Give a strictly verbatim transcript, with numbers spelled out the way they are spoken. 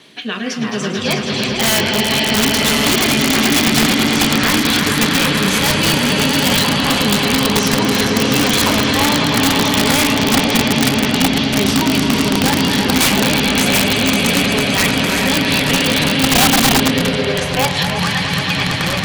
العرايس المتزوجات